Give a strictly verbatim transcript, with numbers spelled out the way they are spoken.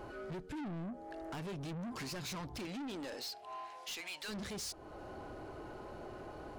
Le plus mou, avec des boucles argentées lumineuses. Je lui donnerai